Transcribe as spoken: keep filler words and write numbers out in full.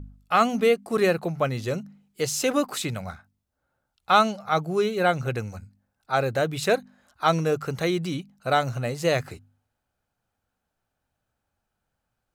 आं बे कुरियार कम्पानिजों एसेबो खुसि नङा। आं आगुयै रां होदोंमोन, आरो दा बिसोर आंनो खोन्थायो दि रां होनाय जायाखै!